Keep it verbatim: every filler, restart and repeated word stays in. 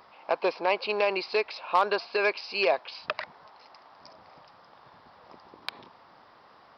at this nineteen ninety-six Honda Civic C X.